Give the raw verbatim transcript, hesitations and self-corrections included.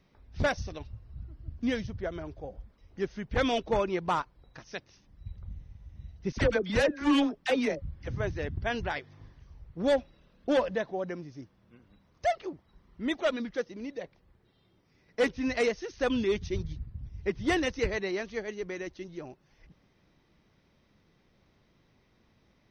First no, near you piano call. You free piano call near bar cassette. They say the bedroom a year, your friends a pen drive. Whoa, whoa, deck or them to see. Thank you. Me call me trust in deck. It's in a system they change. It's yen that you had a young head better change on.